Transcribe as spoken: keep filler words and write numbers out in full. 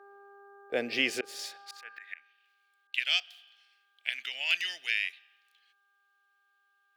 Then Jesus said to him, "Get up and go on your way.